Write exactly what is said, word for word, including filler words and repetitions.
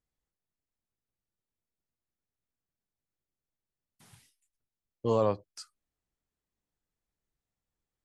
غلط.